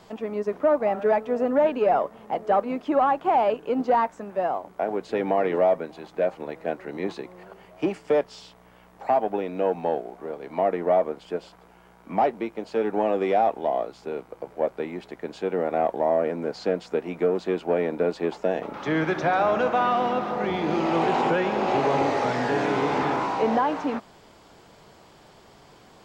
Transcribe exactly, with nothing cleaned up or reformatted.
Country music program directors in radio at W Q I K in Jacksonville. I would say Marty Robbins is definitely country music. He fits probably no mold, really. Marty Robbins just might be considered one of the outlaws of, of what they used to consider an outlaw, in the sense that he goes his way and does his thing. To the town of our free, who rode a stranger one fine day. In nineteen